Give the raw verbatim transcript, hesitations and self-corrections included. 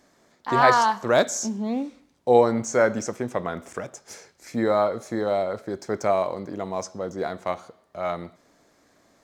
Die ah. heißt Threads mhm. und äh, die ist auf jeden Fall mein Thread für, für, für Twitter und Elon Musk, weil sie einfach ähm,